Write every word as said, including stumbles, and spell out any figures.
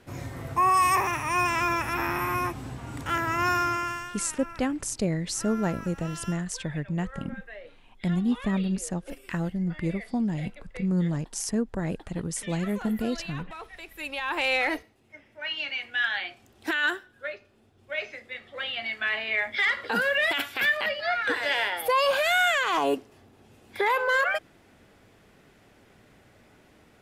He slipped downstairs so lightly that his master heard nothing, and then he found himself out in the beautiful night with the moonlight so bright that it was lighter than daytime. Y'all both fixing y'all hair. You're playing in mine. Huh? Grace, Grace has been playing in my hair. Hi, Pooter. How are you today? Say hi, Grandmama.